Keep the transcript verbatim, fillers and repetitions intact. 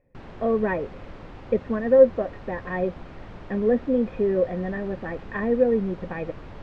Oh, right. It's one of those books that I am listening to, and then I was like, I really need to buy this.